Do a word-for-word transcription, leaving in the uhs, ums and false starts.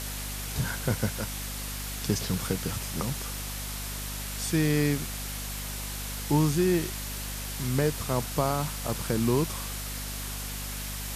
Question très pertinente. C'est oser mettre un pas après l'autre